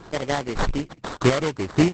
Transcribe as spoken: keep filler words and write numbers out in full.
¿Verdad que sí? Claro que sí.